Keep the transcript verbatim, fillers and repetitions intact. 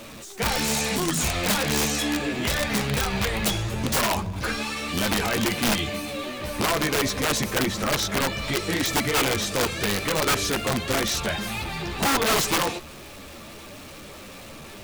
läbi halli kivi. Plaaditäis klassikalist raskerokki eesti keeles toob teie kevadesse kontraste. Kuulge Eesti rock!